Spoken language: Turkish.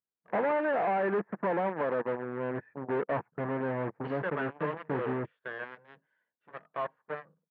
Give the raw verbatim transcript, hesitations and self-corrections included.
Ama hani ailesi falan var adamın, yani şimdi Afgan'ın en azından İşte ben de onu sonuçta diyorum çocuğu. işte yani. Şimdi Afgan